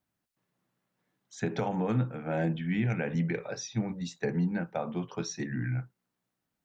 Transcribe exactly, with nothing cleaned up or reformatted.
Cette hormone va induire la libération d'histamine par d'autres cellules.